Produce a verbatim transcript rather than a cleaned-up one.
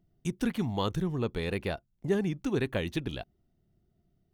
ഇത്രയ്ക്ക് മധുരമുള്ള പേരയ്ക്ക ഞാൻ ഇതുവരെ കഴിച്ചിട്ടില്ല!